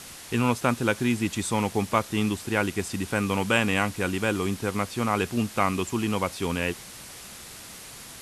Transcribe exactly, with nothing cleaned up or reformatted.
E nonostante la crisi ci sono comparti industriali che si difendono bene anche a livello internazionale puntando sull'innovazione